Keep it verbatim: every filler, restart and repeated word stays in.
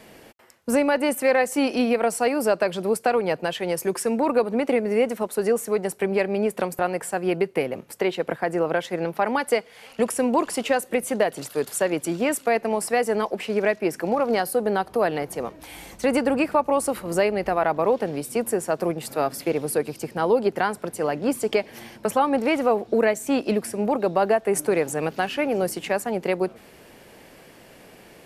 Взаимодействие России и Евросоюза, а также двусторонние отношения с Люксембургом Дмитрий Медведев обсудил сегодня с премьер-министром страны Ксавье Беттелем. Встреча проходила в расширенном формате. Люксембург сейчас председательствует в Совете ЕС, поэтому связи на общеевропейском уровне особенно актуальная тема. Среди других вопросов – взаимный товарооборот, инвестиции, сотрудничество в сфере высоких технологий, транспорте, логистике. По словам Медведева, у России и Люксембурга богатая история взаимоотношений, но сейчас они требуют